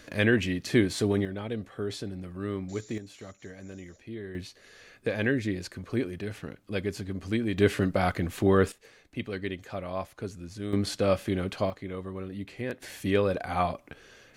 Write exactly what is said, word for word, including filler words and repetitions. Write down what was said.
energy too. So when you're not in person in the room with the instructor and then your peers, the energy is completely different. Like it's a completely different back and forth. People are getting cut off because of the Zoom stuff, you know, talking over one another. You can't feel it out